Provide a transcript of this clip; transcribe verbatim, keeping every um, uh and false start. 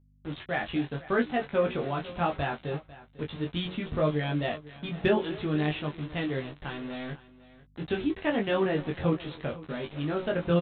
from scratch. He was the first head coach at Ouachita Baptist, which is a D two program that he built into a national contender in his time there. And so he's kind of known as the coach's coach, right? He knows how to build